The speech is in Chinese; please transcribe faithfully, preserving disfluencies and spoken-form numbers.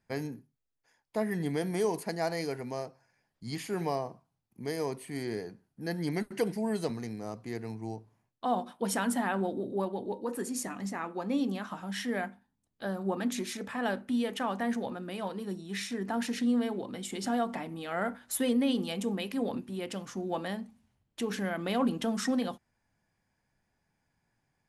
嗯，但是你们没有参加那个什么仪式吗？没有去，那你们证书是怎么领的？毕业证书？哦，我想起来，我我我我我我仔细想了一下，我那一年好像是，呃，我们只是拍了毕业照，但是我们没有那个仪式。当时是因为我们学校要改名儿，所以那一年就没给我们毕业证书，我们就是没有领证书那个。